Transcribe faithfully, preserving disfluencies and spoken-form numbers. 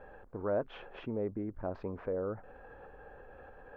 The wretch, she may be passing fair.